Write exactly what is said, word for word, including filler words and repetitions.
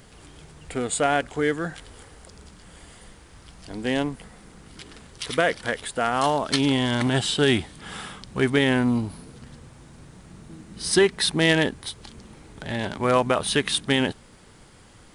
to a side quiver, and then to backpack style. And let's see, we've been six minutes and well about six minutes